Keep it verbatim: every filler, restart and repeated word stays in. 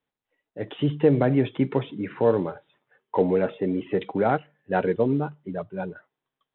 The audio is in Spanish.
Existen varios tipos y formas, como la semicircular, la redonda y la plana.